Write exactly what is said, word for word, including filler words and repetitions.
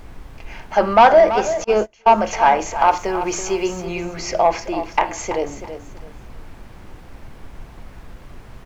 Her mother is still traumatized after receiving news of the accident.